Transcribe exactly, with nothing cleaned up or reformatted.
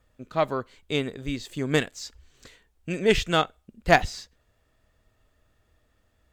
cover in these few minutes. Mishnah Tes.